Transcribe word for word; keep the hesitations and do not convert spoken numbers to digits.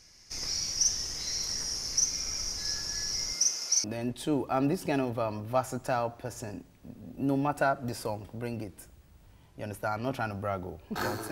Then two, I'm this kind of um, versatile person. No matter the song, bring it. You understand? I'm not trying to brag.